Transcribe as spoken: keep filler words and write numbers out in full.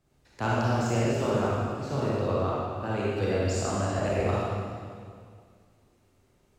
Täällä on tällaisia isoja, isoja tuota väliintöjä, missä on näitä eri